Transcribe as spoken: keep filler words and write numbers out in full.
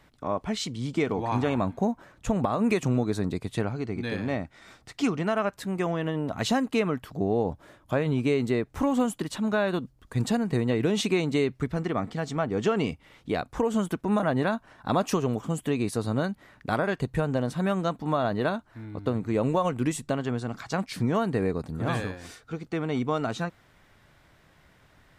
팔십이 개로 와. 굉장히 많고 총 사십 개 종목에서 이제 개최를 하게 되기 네. 때문에 특히 우리나라 같은 경우에는 아시안 게임을 두고 과연 이게 이제 프로 선수들이 참가해도 괜찮은 대회냐 이런 식의 이제 비판들이 많긴 하지만 여전히 이 프로 선수들뿐만 아니라 아마추어 종목 선수들에게 있어서는 나라를 대표한다는 사명감뿐만 아니라 음. 어떤 그 영광을 누릴 수 있다는 점에서는 가장 중요한 대회거든요. 네. 그렇기 때문에 이번 아시안